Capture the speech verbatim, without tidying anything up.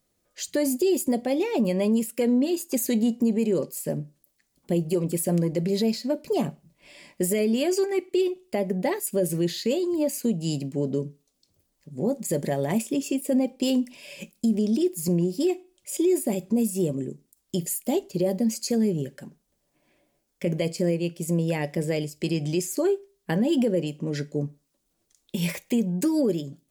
что здесь, на поляне, на низком месте судить не берется. Пойдемте со мной до ближайшего пня. Залезу на пень, тогда с возвышения судить буду». Вот взобралась лисица на пень и велит змее слезать на землю и встать рядом с человеком. Когда человек и змея оказались перед лисой, она и говорит мужику: «Эх ты, дурень!